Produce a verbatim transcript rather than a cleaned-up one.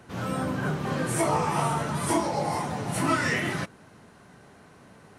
Five, four, three.